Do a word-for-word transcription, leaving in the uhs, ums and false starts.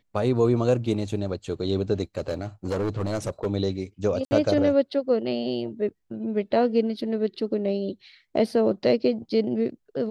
भाई वो भी मगर गिने चुने बच्चों को, ये भी तो दिक्कत है ना, जरूरी थोड़ी ना सबको मिलेगी जो अच्छा गिने कर रहा चुने है। बच्चों को नहीं बे, बेटा, गिने चुने बच्चों को नहीं। ऐसा होता है कि जिन भी